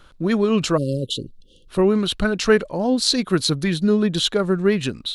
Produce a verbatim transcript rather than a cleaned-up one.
We will try, Axel, for we must penetrate all secrets of these newly discovered regions.